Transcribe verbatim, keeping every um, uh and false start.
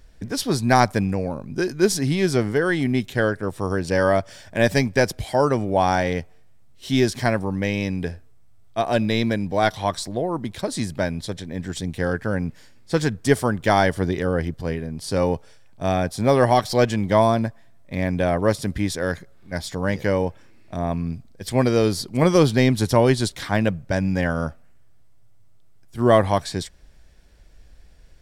This was not the norm. This he is a very unique character for his era, and I think that's part of why he has kind of remained a, a name in Blackhawks lore, because he's been such an interesting character and such a different guy for the era he played in. So uh, it's another Hawks legend gone, and uh, rest in peace, Eric Nestorenko. Um, it's one of those one of those names that's always just kind of been there throughout Hawks history.